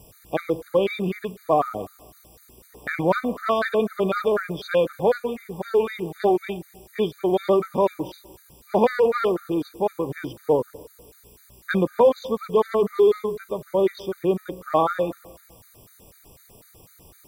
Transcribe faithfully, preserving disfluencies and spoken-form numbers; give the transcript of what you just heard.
and the twain he did fly. And one cried unto another and said, Holy, holy, holy is the Lord of hosts. The whole earth is full of his glory. And the posts of the door moved the voice of him that cried,